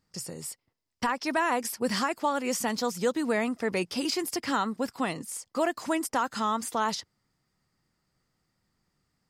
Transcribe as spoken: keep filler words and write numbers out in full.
Pack your bags with high-quality essentials you'll be wearing for vacations to come with Quince. Go to quince.com slash